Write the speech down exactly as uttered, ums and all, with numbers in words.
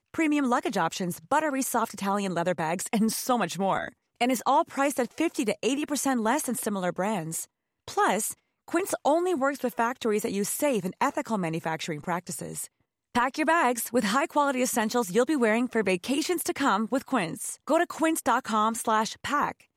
premium luggage options, buttery soft Italian leather bags, and so much more. And is all priced at fifty to eighty percent less than similar brands. Plus, Quince only works with factories that use safe and ethical manufacturing practices. Pack your bags with high-quality essentials you'll be wearing for vacations to come with Quince. Go to quince.com slash pack